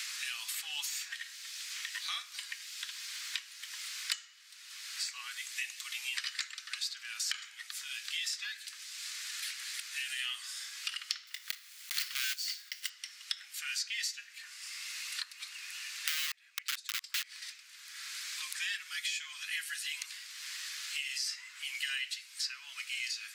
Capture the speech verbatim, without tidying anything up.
Now fourth hub, sliding, then putting in the rest of our second and third gear stack, and our first and first gear stack. And we just do a quick look there to make sure that everything is engaging, so all the gears are